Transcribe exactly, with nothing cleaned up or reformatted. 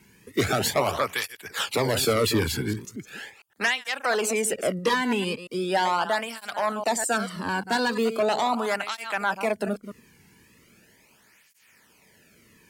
Ihan samalla tehty, samassa asiassa. Näin kerroili siis Danny, ja Dannyhän on tässä äh, tällä viikolla aamujen aikana kertonut